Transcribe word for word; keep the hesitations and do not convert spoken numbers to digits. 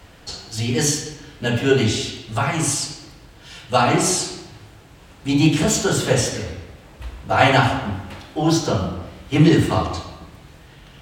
Sie ist natürlich weiß. Weiß wie die Christusfeste, Weihnachten, Ostern, Himmelfahrt.